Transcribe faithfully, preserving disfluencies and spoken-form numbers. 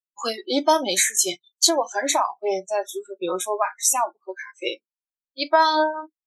会一般没事情。其实我很少会在就是比如说晚上下午喝咖啡，一般